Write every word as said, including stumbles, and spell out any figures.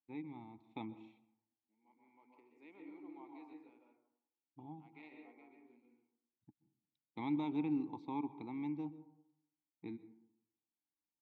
ازاي ما تفهمش؟ ما ما ك زي ما بيقولوا معجزة فعلًا، اه. عجائب عجائب الدنيا. كمان بقى غير الآثار والكلام من ده ال...